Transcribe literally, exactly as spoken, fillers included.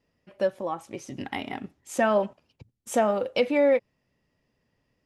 the philosophy student I am. So, so if you're